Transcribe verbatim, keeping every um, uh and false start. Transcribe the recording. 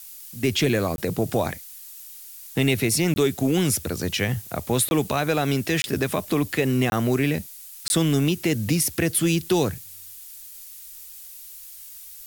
de celelalte popoare. În Efeseni doi cu unsprezece, apostolul Pavel amintește de faptul că neamurile sunt numite disprețuitori.